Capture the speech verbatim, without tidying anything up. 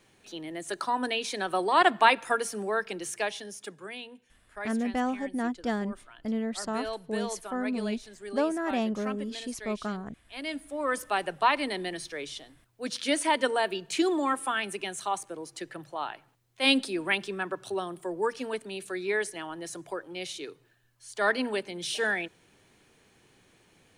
And it's a culmination of a lot of bipartisan work and discussions to bring Annabelle had not done, and in her soft voice, firmly, though not angrily, she spoke on. And enforced by the Biden administration, which just had to levy two more fines against hospitals to comply. Thank you, Ranking Member Pallone, for working with me for years now on this important issue, starting with ensuring